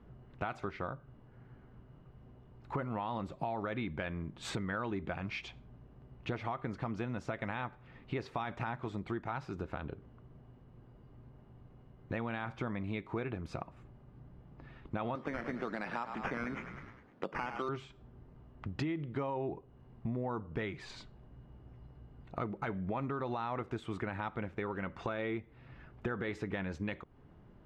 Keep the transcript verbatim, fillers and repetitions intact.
That's for sure. Quentin Rollins already been summarily benched. Josh Hawkins comes in in the second half. He has five tackles and three passes defended. They went after him and he acquitted himself. Now, one thing I think they're going to have to change, the Packers did go more base. I, I wondered aloud if this was going to happen, if they were going to play their base again as nickel.